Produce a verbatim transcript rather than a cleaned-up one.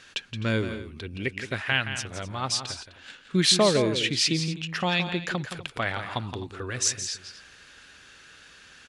moaned and licked the hands of her master, whose sorrows she seemed trying to comfort by her humble caresses.